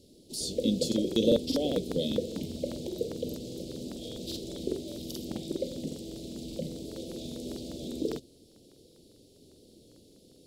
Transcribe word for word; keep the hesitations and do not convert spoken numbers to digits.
into electronic RAM.